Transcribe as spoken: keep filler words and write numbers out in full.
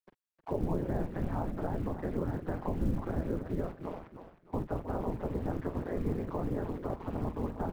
komoly versenyhátrányba kerülhetnek a munkaerőpiacon. Azt azt elmondta, hogy nem csak az egyéni karrierutat, hanem az ország